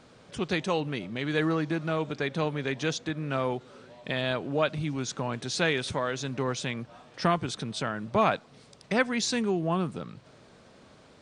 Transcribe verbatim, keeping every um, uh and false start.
That's what they told me. Maybe they really did know, but they told me they just didn't know uh, what he was going to say as far as endorsing Trump is concerned. But every single one of them